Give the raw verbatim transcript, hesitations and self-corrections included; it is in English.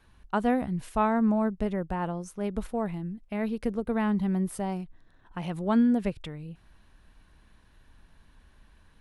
Other and far more bitter battles lay before him ere he could look around him and say, "I have won the victory."